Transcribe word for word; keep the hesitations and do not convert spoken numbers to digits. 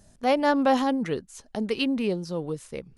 They number hundreds, and the Indians are with them.